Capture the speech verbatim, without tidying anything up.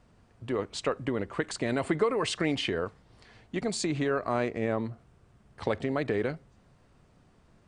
do a, start doing a quick scan. Now if we go to our screen share, you can see here I am collecting my data.